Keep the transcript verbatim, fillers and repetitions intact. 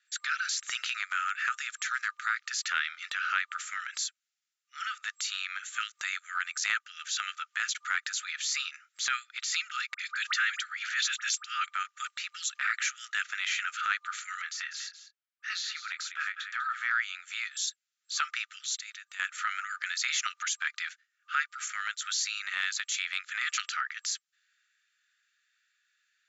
It's got us thinking about how they've turned their practice time into high performance. One of the team felt they were an example of some of the best practice we have seen, so it seemed like a good time to revisit this blog about what people's actual definition of high performance is. As you would expect, there are varying views. Some people stated that from an organizational perspective, high performance was seen as achieving financial targets.